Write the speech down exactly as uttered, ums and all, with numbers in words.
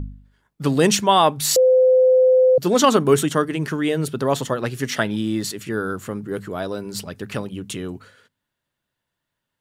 the lynch mobs, the lynch mobs are mostly targeting Koreans, but they're also targeting, like, if you're Chinese, if you're from Ryukyu Islands, like, they're killing you too.